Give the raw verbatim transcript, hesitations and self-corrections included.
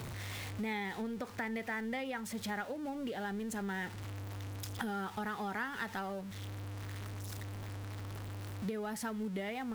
Nah, untuk tanda-tanda yang secara umum dialamin sama uh, orang-orang atau dewasa muda yang